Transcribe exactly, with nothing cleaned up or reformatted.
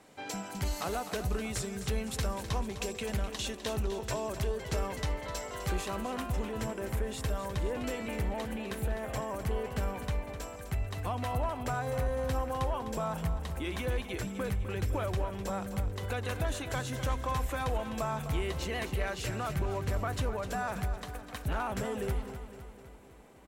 I love the breeze in Jamestown. Call me Kekena, shit all over all the town. Fisherman pulling all the fish down. Yeah, many honey fair all day down. I'm a wamba, yeah, I'm a wamba. Yeah, yeah, yeah, quick, quick, quick, wamba. Kajata she kashi choko fair wamba. Yeah, check, yeah, she not go walk about your water. Nah, mele.